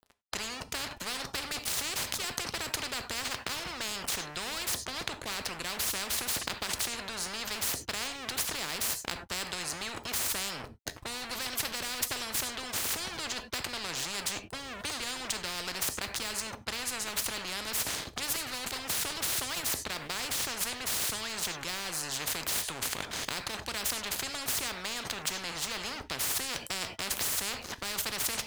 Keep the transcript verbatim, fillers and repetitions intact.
trinta, vão permitir que a temperatura da Terra aumente dois vírgula quatro graus Celsius a partir dos níveis pré-industriais até dois mil e cem. O governo federal está lançando um fundo de tecnologia de um bilhão de dólares para que as empresas australianas desenvolvam soluções para baixas emissões de gases de efeito estufa. A Corporação de Financiamento de Energia Limpa, C E F C, vai oferecer